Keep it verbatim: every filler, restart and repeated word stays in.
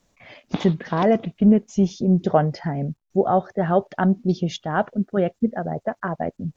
Die Zentrale befindet sich in Trondheim, wo auch der hauptamtliche Stab und Projektmitarbeiter arbeiten.